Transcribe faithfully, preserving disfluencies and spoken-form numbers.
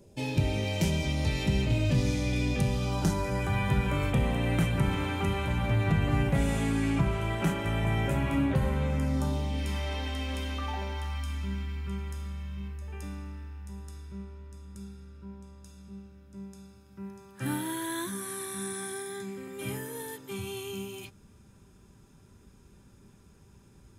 Unmute me.